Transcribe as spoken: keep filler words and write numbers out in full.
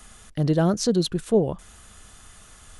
and it answered as before.